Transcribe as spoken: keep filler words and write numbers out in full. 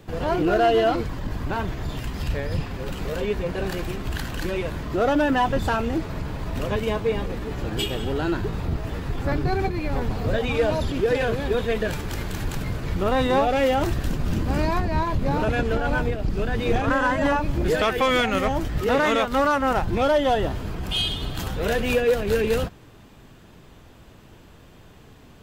Nora ये ma'am, Nora ये centre में देखिए, ये नोरा मैम यहाँ पे सामने, नोरा जी यहाँ पे यहाँ पे बोला ना सेंटर में देखिए नोरा जी, ये ये ये सेंटर नोरा ये नोरा ये नोरा मैम, नोरा मैम ये Nora ji start for you Nora Nora Nora Nora Nora ये ये नोरा जी ये ये ये